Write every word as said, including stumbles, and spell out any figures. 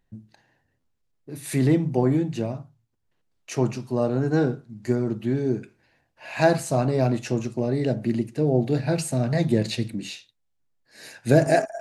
Film boyunca çocuklarını gördüğü her sahne, yani çocuklarıyla birlikte olduğu her sahne gerçekmiş. Ve